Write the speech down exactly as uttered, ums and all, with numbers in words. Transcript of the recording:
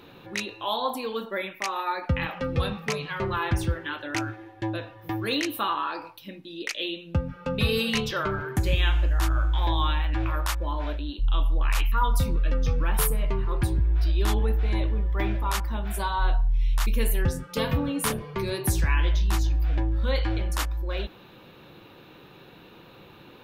We all deal with brain fog at one point in our lives or another, but brain fog can be a major dampener on our quality of life. How to address it, how to deal with it when brain fog comes up, because there's definitely some good strategies you can put into play.